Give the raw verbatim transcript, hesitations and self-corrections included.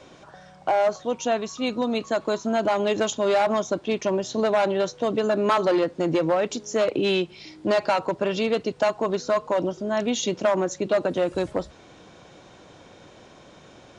slučajevi svih glumica koje su nedavno izašle u javnost sa pričom o silovanju, da su to bile maloljetne djevojčice i nekako preživjeti tako visoko, odnosno najviši traumatski događaj koji postoji